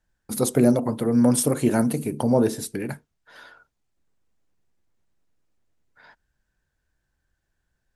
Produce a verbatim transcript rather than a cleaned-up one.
Estás peleando contra un monstruo gigante que cómo desespera.